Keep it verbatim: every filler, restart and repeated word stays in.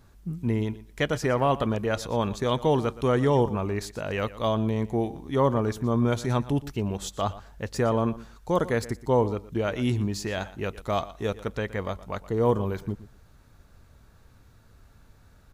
niin ketä siellä valtamediassa on? Siellä on koulutettuja journalisteja, joka on niin kuin, journalismi on myös ihan tutkimusta, että siellä on korkeasti koulutettuja ihmisiä, jotka, jotka tekevät vaikka journalismi